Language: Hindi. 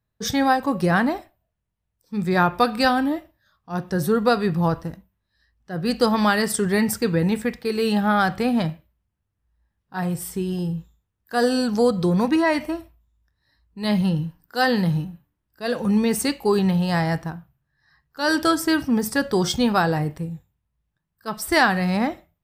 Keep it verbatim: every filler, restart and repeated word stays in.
रोशनीवाल को ज्ञान है, व्यापक ज्ञान है और तजुर्बा भी बहुत है, तभी तो हमारे स्टूडेंट्स के बेनिफिट के लिए यहाँ आते हैं। आई सी, कल वो दोनों भी आए थे? नहीं, कल नहीं, कल उनमें से कोई नहीं आया था। कल तो सिर्फ मिस्टर तोशनीवाल आए थे। कब से आ रहे हैं?